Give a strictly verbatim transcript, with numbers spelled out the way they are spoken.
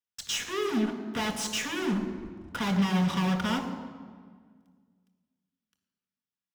True, that's true, cried Madame Hollowcock.